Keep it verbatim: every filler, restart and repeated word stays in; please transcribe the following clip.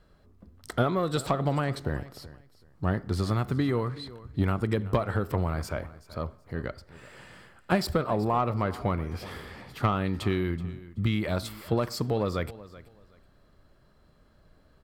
And I'm going to just talk about my experience, right? This doesn't have to be yours. You don't have to get butthurt from what I say. So here goes. I spent a lot of my twenties trying to be as flexible as I can.